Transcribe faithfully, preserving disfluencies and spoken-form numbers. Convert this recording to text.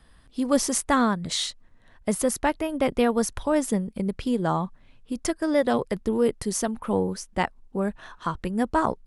He was astonished, and suspecting that there was poison in the pilaw, he took a little and threw it to some crows that were hopping about.